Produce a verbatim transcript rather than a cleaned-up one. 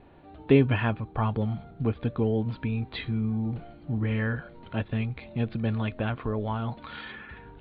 they have a problem with the golds being too rare, I think. It's been like that for a while.